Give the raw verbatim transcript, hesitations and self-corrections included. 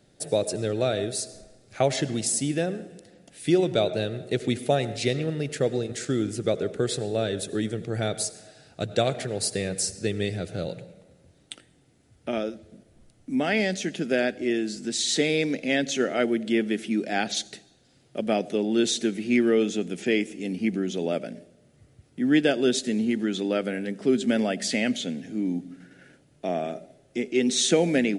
spots in their lives, how should we see them, feel about them if we find genuinely troubling truths about their personal lives or even perhaps a doctrinal stance they may have held? Uh, my answer to that is the same answer I would give if you asked about the list of heroes of the faith in Hebrews eleven. You read that list in Hebrews eleven, and it includes men like Samson, who uh, in so many